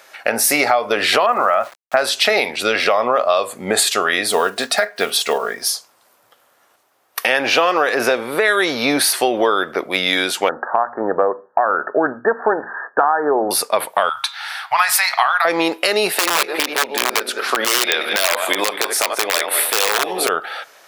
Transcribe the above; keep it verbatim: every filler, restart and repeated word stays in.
and see how the genre has changed, the genre of mysteries or detective stories. And genre is a very useful word that we use when talking about art or different styles of art. When I say art, I mean anything that people do that's creative. Now, if we look at something like films or